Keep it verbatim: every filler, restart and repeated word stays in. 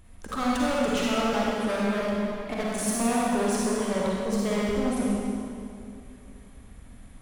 The contour of the childlike forehead and of the small, graceful head was very pleasing.